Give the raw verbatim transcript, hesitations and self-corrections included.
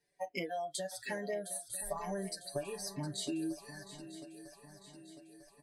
It'll just kind of fall into place once you